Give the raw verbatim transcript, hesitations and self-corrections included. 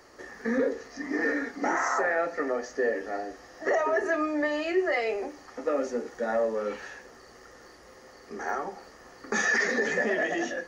Straight out from upstairs, man. That was amazing. I thought it was a battle of Mao. Maybe.